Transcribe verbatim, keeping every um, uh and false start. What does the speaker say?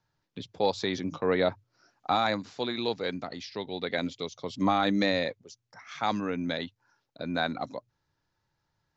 this postseason career. I am fully loving that he struggled against us because my mate was hammering me. And then I've got